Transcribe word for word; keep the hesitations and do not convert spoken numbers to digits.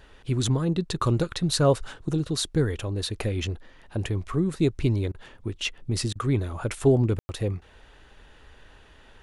He was minded to conduct himself with a little spirit on this occasion, and to improve the opinion which Missus Greenow had formed about him.